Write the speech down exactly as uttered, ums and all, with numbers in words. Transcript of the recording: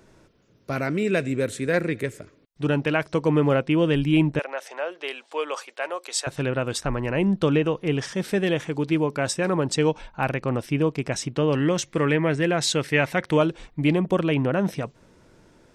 Para mí la diversidad es riqueza. Durante el acto conmemorativo del Día Internacional del Pueblo Gitano, que se ha celebrado esta mañana en Toledo, el jefe del Ejecutivo castellano-manchego ha reconocido que casi todos los problemas de la sociedad actual vienen por la ignorancia.